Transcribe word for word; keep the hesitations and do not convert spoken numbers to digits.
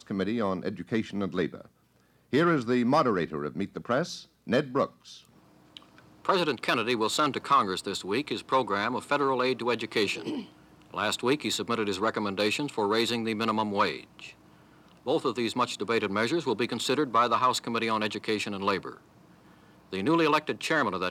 Committee on Education and Labor. Here is the moderator of Meet the Press, Ned Brooks. President Kennedy will send to Congress this week his program of federal aid to education. Last week, he submitted his recommendations for raising the minimum wage. Both of these much-debated measures will be considered by the House Committee on Education and Labor. The newly elected chairman of that